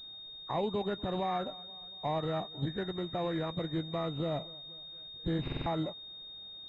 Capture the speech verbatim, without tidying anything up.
out हो गए तरवाड़ और विकेट मिलता हुआ यहाँ पर गेंदबाज तेज साल